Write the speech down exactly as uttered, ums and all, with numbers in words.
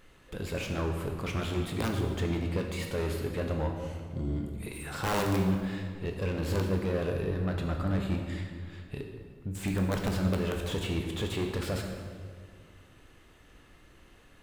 Zaczynał w Koszmarze ulicy Wianzu, Jamie Lee Curtis, to jest wiadomo Halloween, Renée Zellweger, Matthew McConaughey, Viggo Mortensen bodajże w trzeciej, w trzeciej Texas